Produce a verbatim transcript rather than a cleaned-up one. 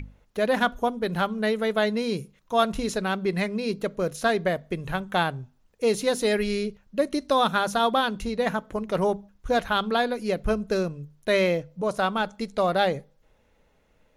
จะได้รับความเป็นธรรมในไวๆนี้ก่อนที่สนามบินแห่งนี้จะเปิดใช้แบบเป็นทางการเอเชียเสรีได้ติดต่อหาชาวบ้านที่ได้รับผลกระทบเพื่อถามรายละเอียดเพิ่มเติมแต่บ่สามารถติดต่อได้